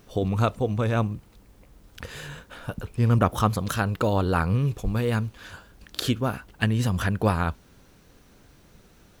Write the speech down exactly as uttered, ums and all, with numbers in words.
ผมครับผมพยายามเรียงลำดับความสำคัญก่อนหลังผมพยายามคิดว่าอันนี้สำคัญกว่า